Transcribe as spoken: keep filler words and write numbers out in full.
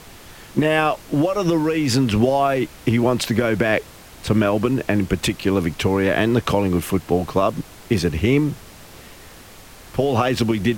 Now, what are the reasons why he wants to go back to Melbourne, and in particular Victoria and the Collingwood Football Club? Is it him? Paul Hasleby did